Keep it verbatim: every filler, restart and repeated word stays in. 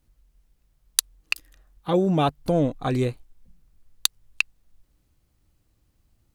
Au maton alie.